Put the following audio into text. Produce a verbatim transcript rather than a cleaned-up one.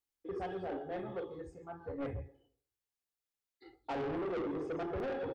años al menos lo tienes que mantener. Algunos lo tienes que mantener